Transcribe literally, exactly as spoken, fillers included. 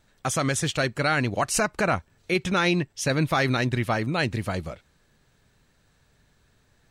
असा message type करा आणि व्हॉट्सॲप करा eight nine seven five nine three five nine three five वर.